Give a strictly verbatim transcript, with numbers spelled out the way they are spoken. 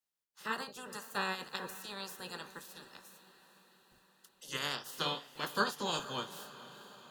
How did you decide I'm seriously gonna pursue this? Yeah, so my first thought was,